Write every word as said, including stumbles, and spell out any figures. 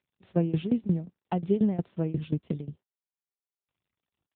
своей жизнью, отдельной от своих жителей.